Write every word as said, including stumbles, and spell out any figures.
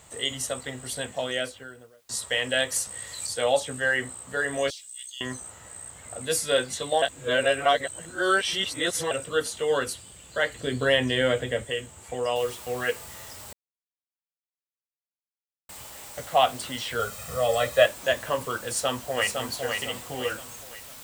eighty something percent polyester and the rest is spandex. So also very, very moisture wicking. Uh, this is a, it's a long, it's not a thrift store. It's practically brand new. I think I paid four dollars for it. A cotton t-shirt. We're all like that, that comfort at some point. Some point. Getting cooler.